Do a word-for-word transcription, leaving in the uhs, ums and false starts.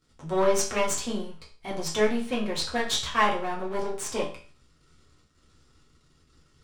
The boy's breast heaved, and his dirty fingers clenched tight around the whittled stick.